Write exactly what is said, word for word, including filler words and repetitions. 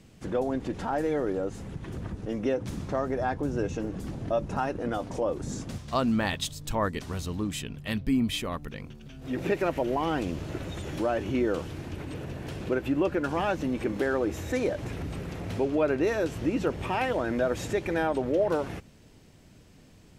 To go into tight areas and get target acquisition up tight and up close. Unmatched target resolution and beam sharpening. You're picking up a line right here, but if you look in the horizon, you can barely see it. But what it is, these are piling that are sticking out of the water.